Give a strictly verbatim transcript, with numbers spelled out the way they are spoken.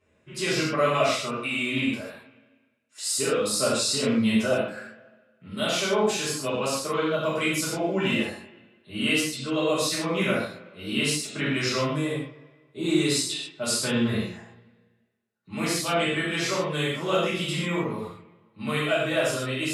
Те же права, что и элита. Все совсем не так. Наше общество построено по принципу улья. Есть глава всего мира, есть приближенные и есть остальные. Мы с вами приближенные к владыке Демиургу. Мы обязаны